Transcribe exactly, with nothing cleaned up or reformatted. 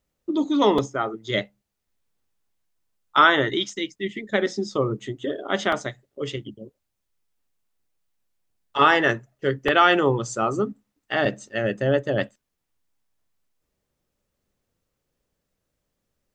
dokuz olması lazım C. Aynen. X eksi üçün karesini sordum çünkü. Açarsak o şekilde. Aynen. Kökleri aynı olması lazım. Evet. Evet. Evet. Evet.